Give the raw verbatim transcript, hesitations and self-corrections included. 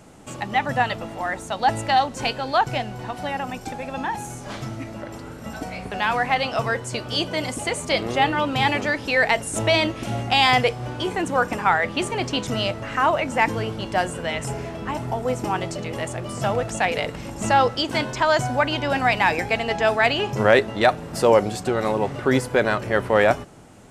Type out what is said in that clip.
I've never done it before, so let's go take a look and hopefully I don't make too big of a mess. Okay, so now we're heading over to Ethan, Assistant General Manager here at Spin, and Ethan's working hard. He's gonna teach me how exactly he does this. I've always wanted to do this. I'm so excited. So Ethan, tell us, what are you doing right now? You're getting the dough ready? Right, yep. So I'm just doing a little pre-spin out here for you.